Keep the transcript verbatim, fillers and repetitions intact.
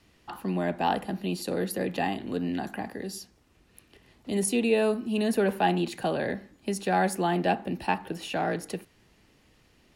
from where a Bally Company stores their giant wooden nutcrackers. In the studio, he knows where to find each color, his jars lined up and packed with shards to